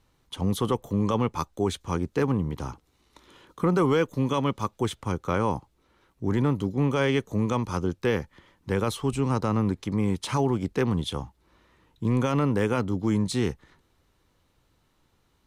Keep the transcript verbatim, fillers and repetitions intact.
정서적 공감을 받고 싶어 하기 때문입니다. 그런데 왜 공감을 받고 싶어 할까요? 우리는 누군가에게 공감받을 때 내가 소중하다는 느낌이 차오르기 때문이죠. 인간은 내가 누구인지